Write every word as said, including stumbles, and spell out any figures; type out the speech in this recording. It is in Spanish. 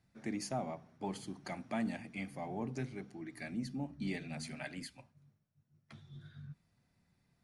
Se caracterizaba por sus campañas en favor del republicanismo y el nacionalismo.